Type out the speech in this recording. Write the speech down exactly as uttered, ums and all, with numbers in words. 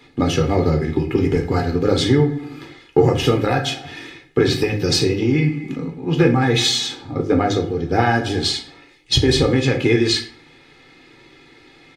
Nacional da Agricultura e Pecuária do Brasil, o Robson Andrade, presidente da C N I, os demais, as demais autoridades, especialmente aqueles